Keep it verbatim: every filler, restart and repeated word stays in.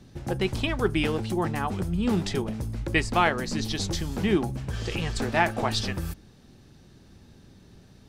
but they can't reveal if you are now immune to it. This virus is just too new to answer that question.